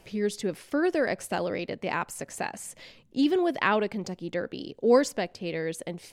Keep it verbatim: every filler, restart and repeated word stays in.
appears to have further accelerated the app's success, even without a Kentucky Derby or spectators and